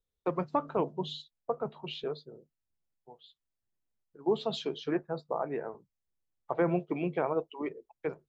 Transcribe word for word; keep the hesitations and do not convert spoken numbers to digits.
طب ما تفكر وبص، فكر تخش مثلا بورصة. البورصة ش- شريتها يا اسطى عالية قوي، حرفيا ممكن ممكن على المدى الطويل، ممكن